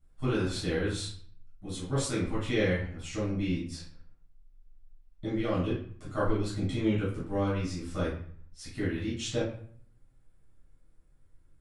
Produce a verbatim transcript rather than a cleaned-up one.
foot of the stairs was a rustling portiere of strung beads, and beyond it the carpet was continued of the broad, easy flight, secured at each step